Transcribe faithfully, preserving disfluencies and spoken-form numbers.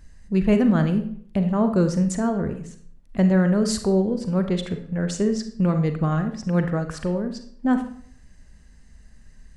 We pay the money, and it all goes in salaries. And there are no schools, nor district nurses, nor midwives, nor drugstores, nothing.